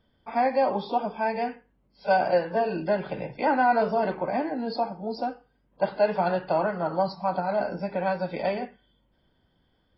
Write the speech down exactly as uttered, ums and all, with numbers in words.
حاجة والصحف حاجة، فده ده الخلاف. يعني على ظاهر القرآن أن صحف موسى تختلف عن التوراة، أن الله سبحانه وتعالى ذكر هذا في آية